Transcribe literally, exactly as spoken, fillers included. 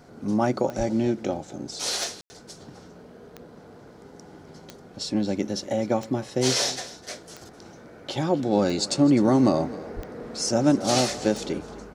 Michael Agnew Dolphins. As soon as I get this egg off my face. Cowboys, Tony Romo, seven of fifty.